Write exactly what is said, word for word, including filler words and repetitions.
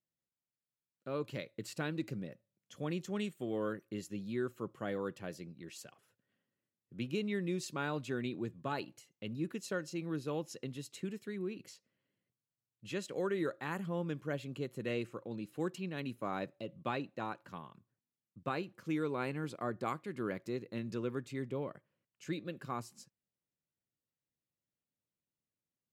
Okay, it's time to commit. twenty twenty-four is the year for prioritizing yourself. Begin your new smile journey with Byte, and you could start seeing results in just two to three weeks. Just order your at-home impression kit today for only fourteen ninety-five at byte dot com. Byte clear liners are doctor-directed and delivered to your door. Treatment costs